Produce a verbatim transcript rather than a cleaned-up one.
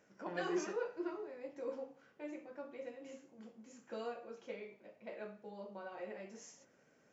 no remember remember we went to Nasi-Makan place and then this this girl was carrying like had a bowl of mala and then I just